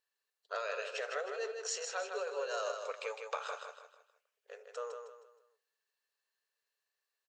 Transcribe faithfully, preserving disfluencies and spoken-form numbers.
A ver, es que Rowlet sí es algo de volador, porque es un pájaro. Entonces...